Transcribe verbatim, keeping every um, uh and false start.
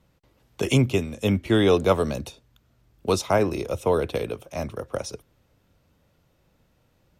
The Incan imperial government was highly authoritative and repressive.